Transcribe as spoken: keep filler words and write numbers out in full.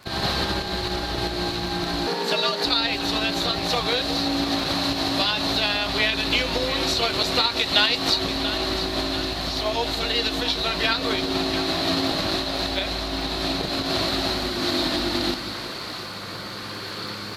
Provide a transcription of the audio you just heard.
It's a low tide, so that's not so good. But uh, we had a new moon, so it was dark at night. So hopefully the fish are going to be hungry. Okay.